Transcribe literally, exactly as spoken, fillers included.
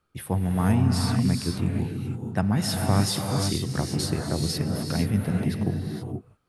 De forma mais, como é que eu digo? Da mais fácil possível pra você, pra você não ficar inventando desculpa.